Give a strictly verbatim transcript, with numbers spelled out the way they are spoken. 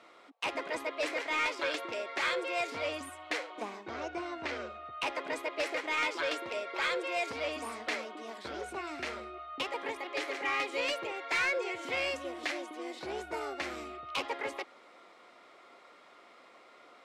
Это просто песня про жизнь, ты там держись. Давай, давай. Это просто песня про жизнь, ты там держись. Давай, держись, ага. Это просто песня про жизнь, ты там держись. Держись, держись, давай. Это просто